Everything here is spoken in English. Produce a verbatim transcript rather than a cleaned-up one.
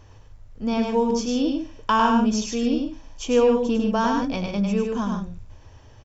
Navroji R Mistri Cheo Kim Ban and Andrew Phang